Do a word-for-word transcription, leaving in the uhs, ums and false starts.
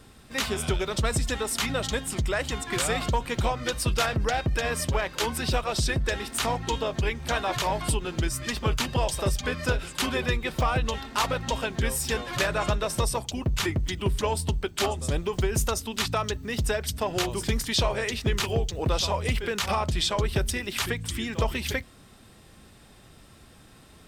Historie, dann schmeiß ich dir das Wiener Schnitzel gleich ins Gesicht. Okay, kommen wir zu deinem Rap, der ist wack. Unsicherer Shit, der nichts taugt oder bringt. Keiner braucht so nen Mist, nicht mal du brauchst das. Bitte tu dir den Gefallen und arbeit noch ein bisschen mehr daran, dass das auch gut klingt, wie du flowst und betonst. Wenn du willst, dass du dich damit nicht selbst verholst. Du klingst wie schau her, ich nehm Drogen oder schau, ich bin Party. Schau, ich erzähl, ich fick viel, doch ich fick